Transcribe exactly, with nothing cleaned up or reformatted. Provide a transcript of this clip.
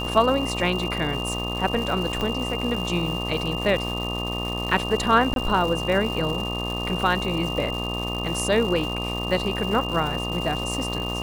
The following strange occurrence happened on the twenty-second of June, eighteen thirty. At the time, Papa was very ill, confined to his bed, and so weak that he could not rise without assistance.